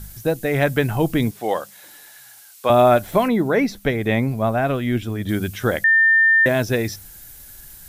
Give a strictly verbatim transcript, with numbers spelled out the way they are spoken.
that they had been hoping for. But phony race baiting, well, that'll usually do the trick. As a